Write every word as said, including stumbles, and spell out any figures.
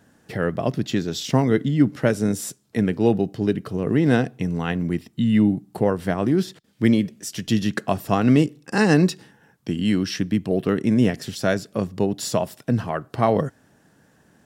care about, which is a stronger E U presence in the global political arena in line with E U core values. We need strategic autonomy, and the E U should be bolder in the exercise of both soft and hard power.